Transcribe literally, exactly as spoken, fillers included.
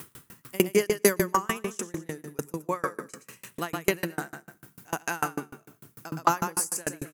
and get their minds renewed with the Word, like getting a, a, um, a Bible study